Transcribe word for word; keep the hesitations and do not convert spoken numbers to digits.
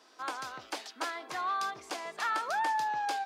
My dog says, "Ah."